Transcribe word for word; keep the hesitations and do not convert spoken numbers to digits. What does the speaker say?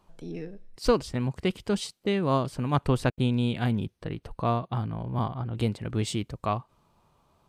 っていう。そうですね。目的としては、そのまあ投資先に会いに行ったりとか、あのまああの現地の ブイシー とか